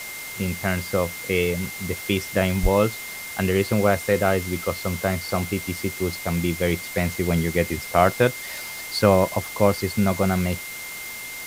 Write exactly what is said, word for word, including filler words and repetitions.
in terms of um, the fees that involves. And the reason why I say that is because sometimes some P P C tools can be very expensive when you're getting started. So of course, it's not gonna make